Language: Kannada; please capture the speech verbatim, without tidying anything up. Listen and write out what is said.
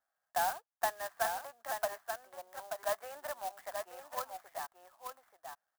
ತನ್ನ ಸಂದಿಗ್ಧ ಪರಿಸ್ಥಿತಿಯನ್ನು ಗಜೇಂದ್ರ ಮೋಕ್ಷಕ್ಕೆ ಹೋಲಿಸಿದ